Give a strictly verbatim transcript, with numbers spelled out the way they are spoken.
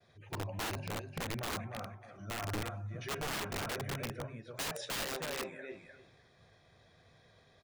Formaggio, Danimarca, Finlandia, Germania, Regno Unito, Svezia e Ungheria.